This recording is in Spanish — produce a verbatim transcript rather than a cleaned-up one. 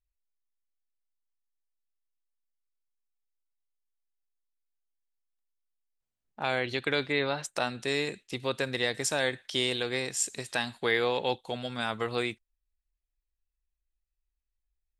A ver, yo creo que bastante, tipo, tendría que saber qué es lo que es- está en juego o cómo me va a perjudicar.